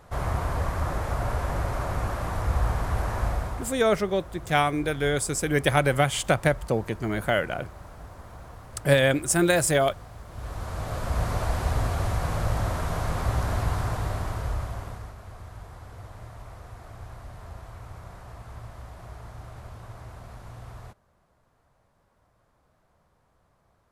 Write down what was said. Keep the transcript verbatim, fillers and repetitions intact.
Du får göra så gott du kan, det löser sig. Du vet, jag hade värsta peptalket med mig själv där. Eh, sen läser jag